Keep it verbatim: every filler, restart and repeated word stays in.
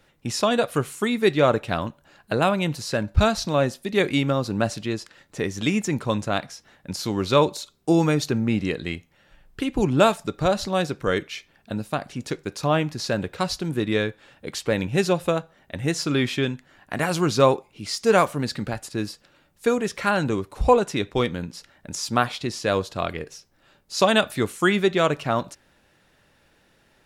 He signed up for a free Vidyard account, allowing him to send personalised video emails and messages to his leads and contacts, and saw results almost immediately. People loved the personalised approach and the fact he took the time to send a custom video explaining his offer and his solution, and as a result, he stood out from his competitors, filled his calendar with quality appointments, and smashed his sales targets. Sign up for your free Vidyard account